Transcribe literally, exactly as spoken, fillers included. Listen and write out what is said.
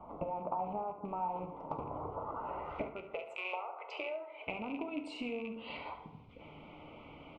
And I have my fabric that's marked here, and I'm going to